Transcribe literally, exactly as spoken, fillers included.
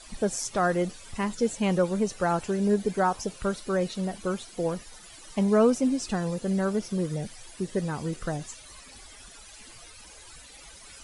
Athos started, passed his hand over his brow to remove the drops of perspiration that burst forth, and rose in his turn with a nervous movement he could not repress.